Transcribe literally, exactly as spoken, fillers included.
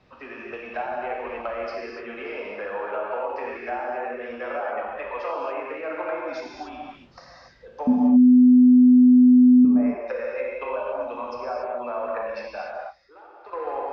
dell'Italia con i paesi del Medio Oriente o i rapporti dell'Italia nel Mediterraneo. Ecco, sono degli argomenti su cui può mettere e dove appunto non si ha una organicità. L'altro